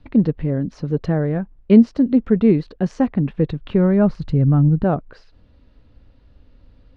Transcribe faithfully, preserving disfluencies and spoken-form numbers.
second appearance of the terrier instantly produced a second fit of curiosity among the ducks.